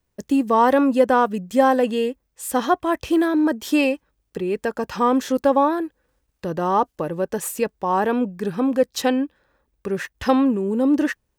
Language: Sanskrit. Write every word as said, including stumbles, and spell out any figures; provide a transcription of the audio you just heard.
प्रतिवारं यदा विद्यालये सहपाठिनां मध्ये प्रेतकथां श्रुतवान् तदा पर्वतस्य पारं गृहं गच्छन् पृष्ठं नूनं दृष्ट्वा।